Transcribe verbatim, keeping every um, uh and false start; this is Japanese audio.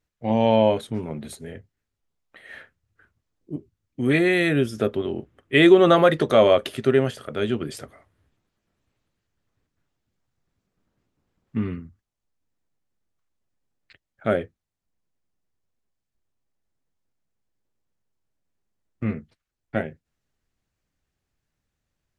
ああ、そうなんですね。ウ、ウェールズだと、英語の訛りとかは聞き取れましたか？大丈夫でしたか？うん。はい。うん。はい。